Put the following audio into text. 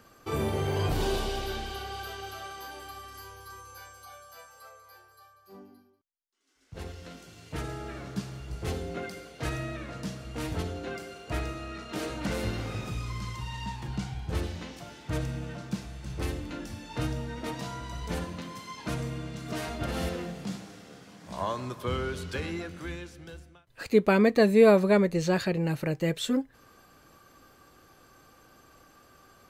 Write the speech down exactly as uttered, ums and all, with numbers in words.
Χτυπάμε τα δύο αυγά με τη ζάχαρη να αφρατέψουν.